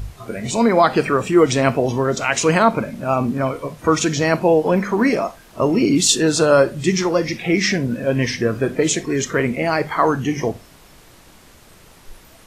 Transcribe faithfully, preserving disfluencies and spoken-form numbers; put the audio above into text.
So let me walk you through a few examples where it's actually happening. Um, you know, first example in Korea. Elise is a digital education initiative that basically is creating A I-powered digital